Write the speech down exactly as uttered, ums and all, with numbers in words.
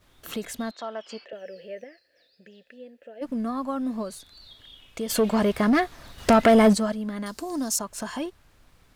फ्लिक्समा चलचित्रहरू हेर्दा भिपिएन प्रयोग नगर्नुहोस्। त्यसो गरेकामा तपाईँलाई जरिमाना पो हुन सक्छ है।